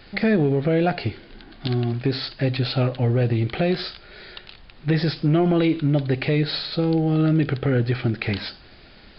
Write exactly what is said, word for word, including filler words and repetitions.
Okay, we were very lucky. Uh, these edges are already in place. This is normally not the case, so uh, let me prepare a different case.